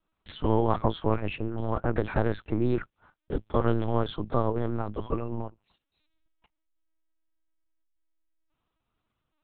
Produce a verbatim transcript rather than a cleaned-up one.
بس هو حظه وحش إن هو قابل حارس كبير اضطر إن هو يصدها ويمنع دخول المرمى.